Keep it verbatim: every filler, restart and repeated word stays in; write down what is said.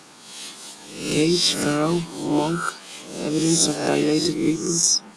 Gaze around, monk, evidence of dilated pupils.